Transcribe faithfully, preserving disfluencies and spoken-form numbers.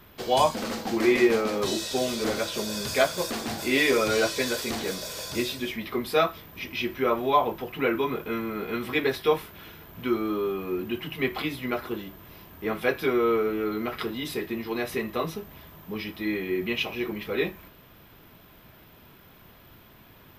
trois collé euh, au pont de la version quatre et euh, la fin de la cinquième, et ainsi de suite. Comme ça, j'ai pu avoir pour tout l'album un, un vrai best-of de, de toutes mes prises du mercredi. Et en fait, euh, mercredi, ça a été une journée assez intense. Moi, j'étais bien chargé comme il fallait.